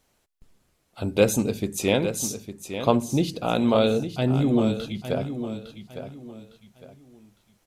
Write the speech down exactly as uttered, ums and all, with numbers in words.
An dessen Effizienz kommt nicht einmal ein Ionentriebwerk.